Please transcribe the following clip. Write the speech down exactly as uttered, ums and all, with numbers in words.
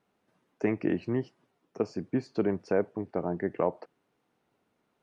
Denke ich nicht, dass sie bis zu dem Zeitpunkt daran geglaubt haben.